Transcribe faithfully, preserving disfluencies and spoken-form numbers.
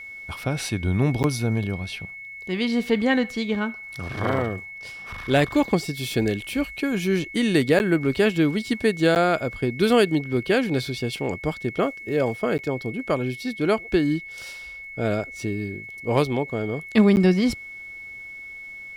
Face et de nombreuses améliorations. T'as vu, j'ai fait bien le tigre. Hein ah. La Cour constitutionnelle turque juge illégal le blocage de Wikipédia. Après deux ans et demi de blocage, une association a porté plainte et a enfin été entendue par la justice de leur pays. Voilà, c'est heureusement quand même. Hein. Et Windows dix